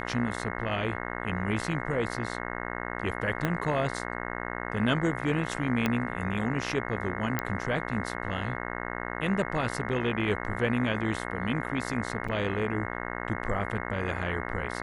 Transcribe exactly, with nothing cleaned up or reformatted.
reduction of supply in raising prices, the effect on cost, the number of units remaining in the ownership of the one contracting supply, and the possibility of preventing others from increasing supply later to profit by the higher prices.